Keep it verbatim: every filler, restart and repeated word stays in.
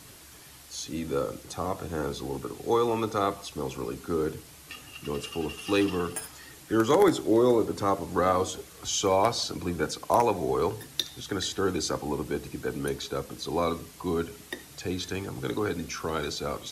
See the top, it has a little bit of oil on the top. It smells really good. You know, it's full of flavor. There's always oil at the top of Rao's sauce. I believe that's olive oil. I'm just going to stir this up a little bit to get that mixed up. It's a lot of good tasting. I'm going to go ahead and try this out.